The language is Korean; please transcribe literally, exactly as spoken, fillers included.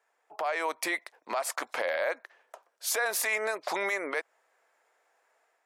바이오틱 마스크팩, 센스 있는 국민 매